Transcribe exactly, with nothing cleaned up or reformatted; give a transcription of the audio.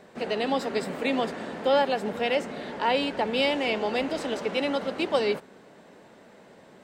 que tenemos o que sufrimos todas las mujeres, hay también eh, momentos en los que tienen otro tipo de